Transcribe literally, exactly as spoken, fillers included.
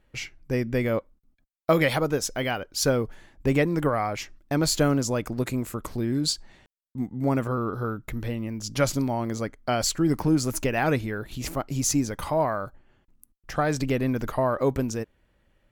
They they go, okay, how about this? I got it. So they get in the garage. Emma Stone is like looking for clues. One of her, her companions, Justin Long, is like, uh, screw the clues. Let's get out of here. He, he sees a car, tries to get into the car, opens it.